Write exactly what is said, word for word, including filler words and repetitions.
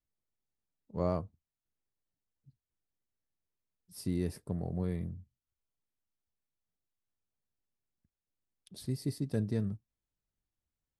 Wow. Sí, es como muy... Sí, sí, sí, te entiendo.